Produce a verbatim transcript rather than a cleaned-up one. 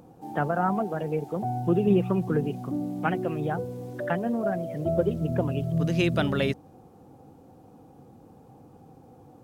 தவறாமல் வரவேற்கும் புதுகை எஃப்எம் குழுவிற்கும் வணக்கம் ஐயா. கண்ணனூரானை சந்திப்பதில் மிக்க மகிழ்ச்சி. புதுகை பண்பலை